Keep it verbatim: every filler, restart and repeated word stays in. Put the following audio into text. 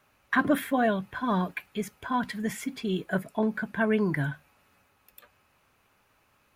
Aberfoyle Park is part of the City of Onkaparinga.